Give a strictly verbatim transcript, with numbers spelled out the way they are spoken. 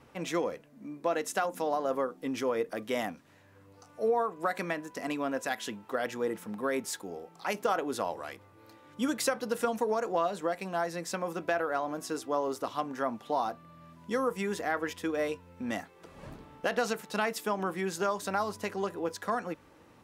enjoyed, but it's doubtful I'll ever enjoy it again, or recommend it to anyone that's actually graduated from grade school. I thought it was alright. You accepted the film for what it was, recognizing some of the better elements as well as the humdrum plot. Your reviews averaged to a meh. That does it for tonight's film reviews though, so now let's take a look at what's currently